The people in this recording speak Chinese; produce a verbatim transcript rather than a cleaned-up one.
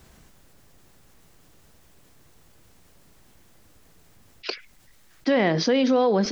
对，所以说我现